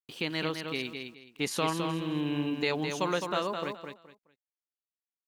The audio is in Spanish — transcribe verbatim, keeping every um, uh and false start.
géneros que, que son de un solo estado. Por